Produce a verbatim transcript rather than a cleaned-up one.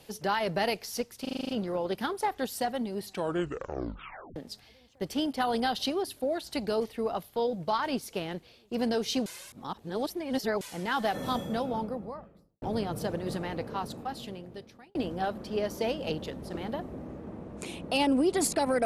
This diabetic sixteen-year-old, it comes after seven News started. The teen telling us she was forced to go through a full body scan, even though she and now that pump no longer works. Only on seven News, Amanda Koss questioning the training of T S A agents. Amanda? And we discovered